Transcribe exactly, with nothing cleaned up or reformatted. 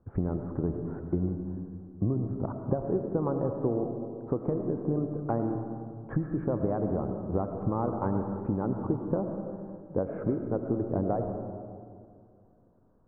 Finanzgerichts in Münster. Das ist, wenn man es so zur Kenntnis nimmt, ein typischer Werdegang, sag ich mal, eines Finanzrichters. Da schwebt natürlich ein leicht